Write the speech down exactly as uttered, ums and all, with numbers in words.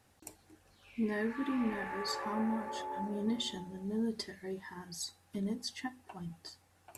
Nobody knows how much ammunition the military has in its checkpoints.